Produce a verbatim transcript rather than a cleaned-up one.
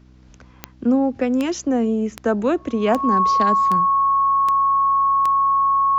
Ну конечно, и с тобой приятно общаться.